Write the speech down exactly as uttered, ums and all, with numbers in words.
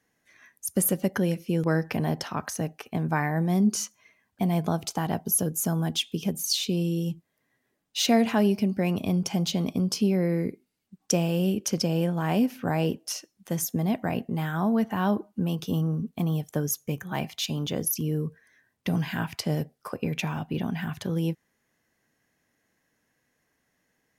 Specifically, if you work in a toxic environment. And I loved that episode so much because she shared how you can bring intention into your day-to-day life right this minute, right now, without making any of those big life changes. You don't have to quit your job. You don't have to leave